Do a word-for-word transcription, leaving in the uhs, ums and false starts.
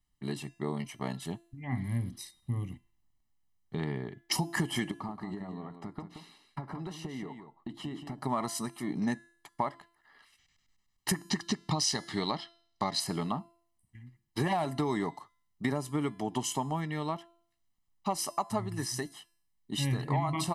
bilecek bir oyuncu bence. Yani evet, doğru. Ee, çok kötüydü kanka genel olarak takım. Takımda şey yok. İki takım arasındaki net fark. Tık tık tık pas yapıyorlar Barcelona. Real'de o yok. Biraz böyle bodoslama oynuyorlar. Pas atabilirsek işte evet, o an